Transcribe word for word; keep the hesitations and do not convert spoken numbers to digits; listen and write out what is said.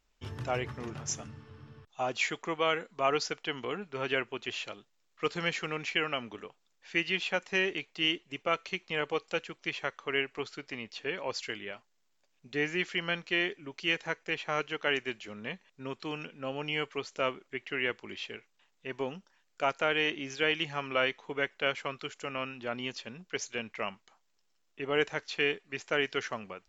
তারেক নুরুল হাসান। আজ শুক্রবার বারো সেপ্টেম্বর দু হাজার পঁচিশ সাল। প্রথমে শুনুন শিরোনামগুলো। ফিজির সাথে একটি দ্বিপাক্ষিক নিরাপত্তা চুক্তি স্বাক্ষরের প্রস্তুতি নিচ্ছে অস্ট্রেলিয়া। ডেজি ফ্রিম্যানকে লুকিয়ে থাকতে সাহায্যকারীদের জন্য নতুন নমনীয় প্রস্তাব ভিক্টোরিয়া পুলিশের। এবং কাতারে ইসরায়েলি হামলায় খুব একটা সন্তুষ্ট নন জানিয়েছেন প্রেসিডেন্ট ট্রাম্প। এবারে থাকছে বিস্তারিত সংবাদ।